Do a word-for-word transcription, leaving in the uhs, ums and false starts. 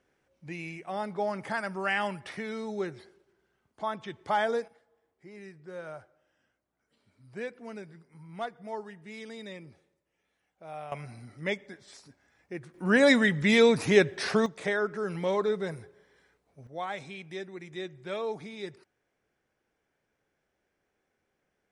the ongoing kind of round two with Pontius Pilate. He, the, this one is much more revealing and um, make this, it really reveals his true character and motive and why he did what he did, though he had